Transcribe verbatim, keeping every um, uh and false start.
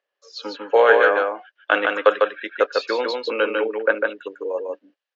zum Vorjahr eine Qualifikationsrunde notwendig geworden.